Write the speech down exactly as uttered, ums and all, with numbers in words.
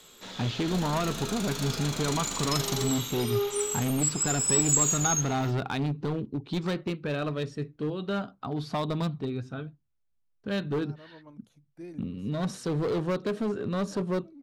Aí chega uma hora, pô, cara vai começando a criar uma crosta de manteiga. Aí nisso o cara pega e bota na brasa. Aí então o que vai temperar ela vai ser toda o sal da manteiga, sabe? Tu é doido. Caramba, mano, que delícia. Nossa, eu vou, eu vou até fazer. Nossa, eu vou.